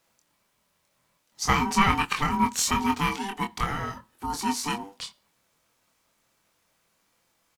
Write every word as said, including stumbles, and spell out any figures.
Seien Sie eine kleine Zelle der Liebe da, wo Sie sind.